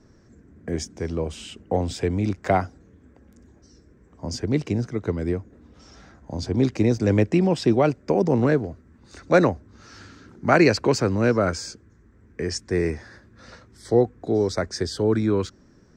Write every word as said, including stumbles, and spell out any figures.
este, los once mil K. once mil quinientos creo que me dio. once mil quinientos. Le metimos igual todo nuevo. Bueno, varias cosas nuevas. Este, focos, accesorios.